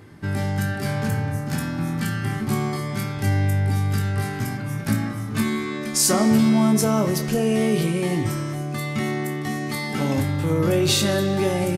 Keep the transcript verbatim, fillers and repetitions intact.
Someone's always playing Operation Game.